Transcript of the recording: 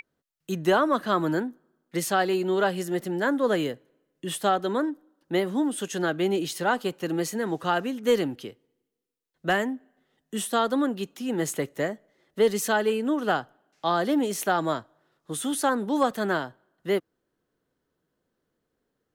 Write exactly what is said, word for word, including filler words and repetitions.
İddia makamının Risale-i Nur'a hizmetimden dolayı üstadımın mevhum suçuna beni iştirak ettirmesine mukabil derim ki, ben üstadımın gittiği meslekte ve Risale-i Nur'la alemi İslam'a, hususan bu vatana ve